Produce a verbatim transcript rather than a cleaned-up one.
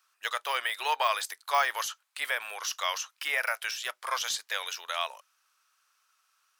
joka toimii globaalisti kaivos-, kivenmurskaus-, kierrätys- ja prosessiteollisuuden aloilla.